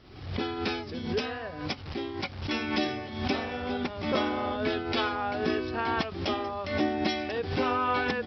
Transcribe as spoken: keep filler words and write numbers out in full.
Party, party, party,